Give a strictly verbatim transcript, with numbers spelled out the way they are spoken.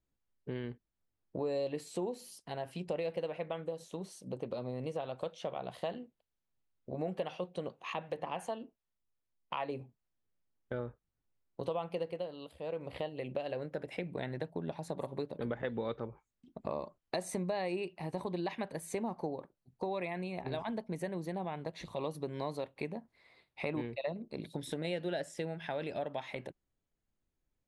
امم. وللصوص انا في طريقه كده بحب اعمل بيها الصوص، بتبقى مايونيز على كاتشب على خل، وممكن احط ن- حبه عسل عليهم. اه. وطبعا كده كده الخيار المخلل بقى لو انت بتحبه، يعني ده كله حسب انا رغبتك. بحبه اه طبعا. اه قسم بقى ايه، هتاخد اللحمه تقسمها كور كور، يعني لو امم. عندك ميزان وزنها، ما عندكش خلاص بالنظر كده. حلو امم. الكلام. ال خمسمية دول قسمهم حوالي اربع حتت.